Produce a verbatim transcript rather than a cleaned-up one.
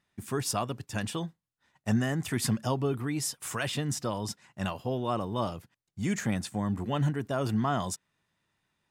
you first saw the potential? And then through some elbow grease, fresh installs, and a whole lot of love, you transformed one hundred thousand miles